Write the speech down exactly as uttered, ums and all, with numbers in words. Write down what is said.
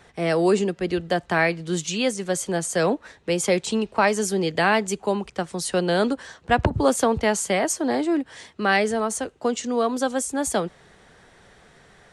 é, hoje no período da tarde dos dias de vacinação, bem certinho, quais as unidades e como que está funcionando, para a população ter acesso, né, Júlio? Mas a nossa, continuamos a vacinação.